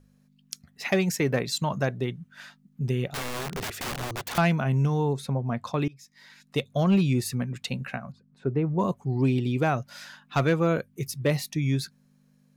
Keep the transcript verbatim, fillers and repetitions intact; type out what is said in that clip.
Having said that, it's not that they they are they fail all the time. I know some of my colleagues, they only use cement retained crowns, so they work really well. However, it's best to use